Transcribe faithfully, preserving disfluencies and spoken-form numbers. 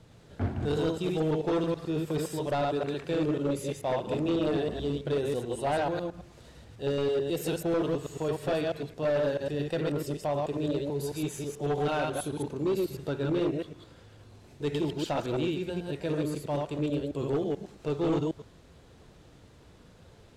relativo a um acordo que foi celebrado entre a Câmara Municipal de Caminha e a empresa Luságua. Esse acordo foi feito para que a Câmara Municipal de Caminha conseguisse honrar o seu compromisso de pagamento daquilo que estava em dívida. A Câmara Municipal de Caminha pagou, pagou